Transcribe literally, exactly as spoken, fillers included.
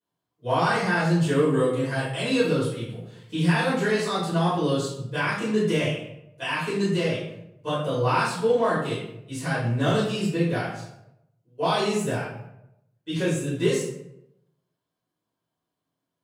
Why hasn't Joe Rogan had any of those people? He had Andreas Antonopoulos back in the day, back in the day. But the last bull market, he's had none of these big guys. Why is that? Because this